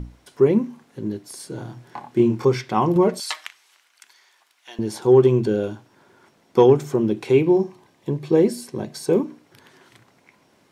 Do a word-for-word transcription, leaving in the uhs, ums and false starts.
spring, and it's uh, being pushed downwards and is holding the bolt from the cable in place like so.